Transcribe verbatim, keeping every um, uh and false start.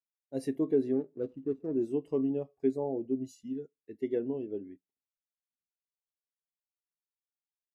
À cette occasion, l'implication des autres mineurs présents au domicile est également évaluée.